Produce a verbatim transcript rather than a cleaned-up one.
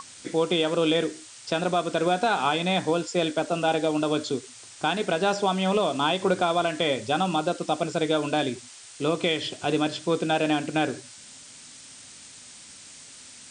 పోటీ ఎవరూ లేరు. చంద్రబాబు తరువాత ఆయనే హోల్సేల్ పెత్తందారిగా ఉండవచ్చు. కానీ ప్రజాస్వామ్యంలో నాయకుడు కావాలంటే జనం మద్దతు తప్పనిసరిగా ఉండాలి. లోకేష్ అది మర్చిపోతున్నారని అంటున్నారు.